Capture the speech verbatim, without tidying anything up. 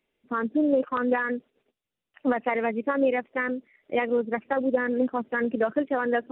کانتون میخواندن و سر وظیفه میرفتن. یک روز رفته بودن میخواستن که داخل شوند از